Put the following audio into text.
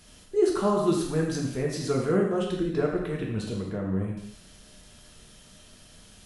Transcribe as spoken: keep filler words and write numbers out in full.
These causeless whims and fancies are very much to be deprecated, Mister Montgomery.